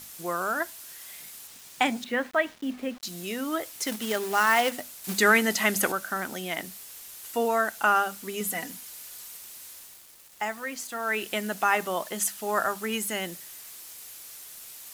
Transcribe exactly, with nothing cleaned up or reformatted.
were. And just like he picked you to be alive during the times that we're currently in, for a reason. Every story in the Bible is for a reason.